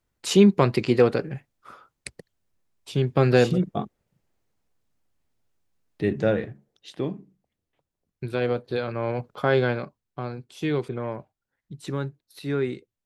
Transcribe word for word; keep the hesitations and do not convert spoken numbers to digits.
チンパンって聞いたことある？チンパン財閥。審判って誰？人？財閥って、あの、海外の、あの、中国の一番強い